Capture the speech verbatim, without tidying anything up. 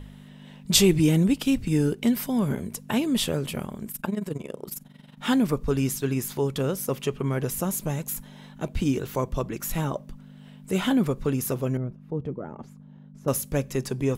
J B N, we keep you informed. I am Michelle Jones, and in the news, Hanover police released photos of triple murder suspects appeal for public's help. The Hanover police have unearthed photographs suspected to be of